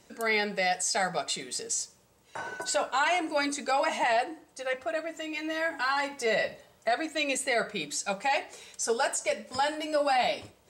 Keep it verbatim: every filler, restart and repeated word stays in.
the brand that Starbucks uses. So I am going to go ahead. Did I put everything in there? I did. Everything is there, peeps, okay? So let's get blending away.